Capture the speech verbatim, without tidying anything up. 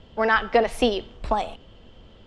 we're not going to see playing.